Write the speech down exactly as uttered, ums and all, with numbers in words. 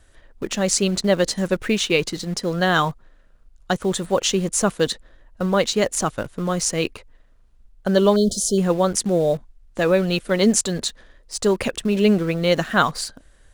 which I seemed never to have appreciated until now. I thought of what she had suffered, and might yet suffer for my sake, and the longing to see her once more, though only for an instant, still kept me lingering near the house,